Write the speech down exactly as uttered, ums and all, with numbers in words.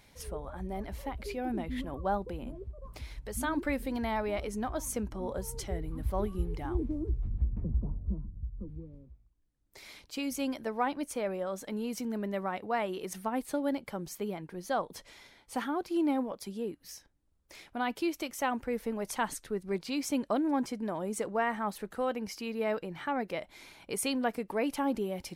and then affect your emotional well-being. But soundproofing an area is not as simple as turning the volume down. Choosing the right materials and using them in the right way is vital when it comes to the end result. So how do you know what to use? When Acoustic Soundproofing were tasked with reducing unwanted noise at Warehouse Recording Studio in Harrogate, it seemed like a great idea to